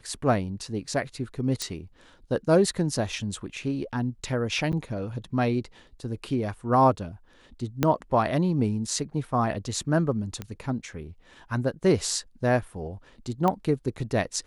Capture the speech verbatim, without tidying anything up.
explained to the executive committee that those concessions which he and Tereshchenko had made to the Kiev Rada did not by any means signify a dismemberment of the country, and that this, therefore, did not give the cadets